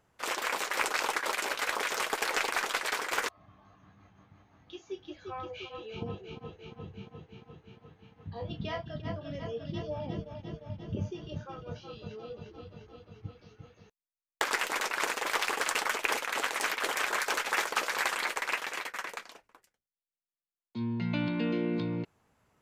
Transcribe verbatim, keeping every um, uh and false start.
किसी की खामोशियों में, अरे क्या कभी तुमने देखी है किसी की खामोशियों में?